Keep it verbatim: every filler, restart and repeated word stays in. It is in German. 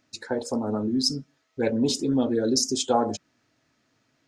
Die Richtigkeit von Analysen werden nicht immer realistisch dargestellt.